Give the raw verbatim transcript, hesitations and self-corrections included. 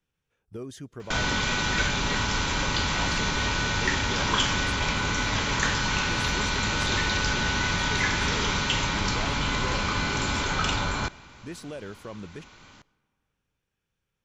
Those who provide this letter from the bishop.